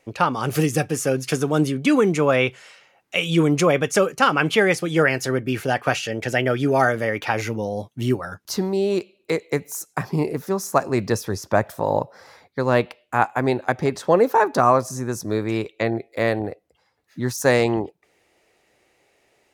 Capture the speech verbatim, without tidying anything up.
Tom on for these episodes, because the ones you do enjoy, you enjoy. But so, Tom, I'm curious what your answer would be for that question, because I know you are a very casual viewer. To me, it, it's, I mean, it feels slightly disrespectful. You're like, uh, I mean, I paid twenty-five dollars to see this movie, and and you're saying